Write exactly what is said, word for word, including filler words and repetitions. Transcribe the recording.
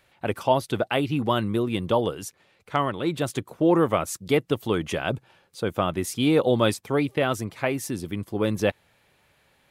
at a cost of eighty-one million dollars. Currently, just a quarter of us get the flu jab. So far this year, almost three thousand cases of influenza